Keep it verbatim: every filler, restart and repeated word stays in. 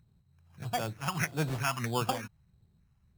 That, that just happened to work out.